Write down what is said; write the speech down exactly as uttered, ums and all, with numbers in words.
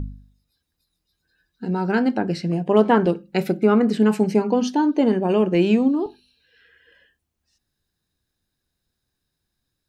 más grande para que se vea. Por lo tanto, efectivamente es una función constante en el valor de i uno.